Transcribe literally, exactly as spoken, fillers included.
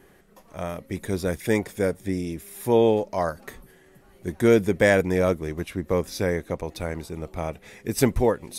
uh, because I think that the full arc, the good, the bad, and the ugly, which we both say a couple times in the pod, it's important.